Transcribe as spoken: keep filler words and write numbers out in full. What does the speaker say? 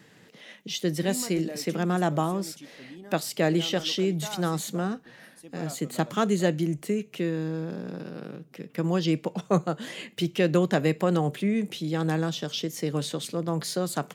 Je te dirais, c'est c'est vraiment la base parce qu'aller chercher du financement, heu, c'est ça prend des habiletés que que que moi j'ai pas, puis que d'autres avaient pas non plus, puis en allant chercher de ces ressources-là. Donc ça, ça